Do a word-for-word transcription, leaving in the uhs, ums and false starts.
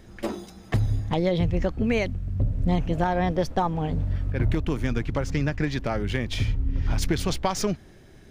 Aí a gente fica com medo, né? Que aranha é desse tamanho. Cara, o que eu tô vendo aqui parece que é inacreditável, gente. As pessoas passam